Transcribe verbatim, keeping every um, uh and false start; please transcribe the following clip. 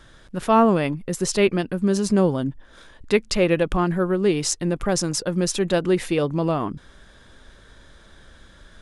The following is the statement of Missus Nolan, dictated upon her release in the presence of Mister Dudley Field Malone.